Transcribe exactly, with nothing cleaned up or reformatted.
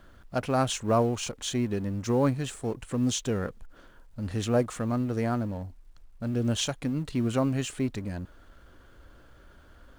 At last Raoul succeeded in drawing his foot from the stirrup and his leg from under the animal, and in a second he was on his feet again.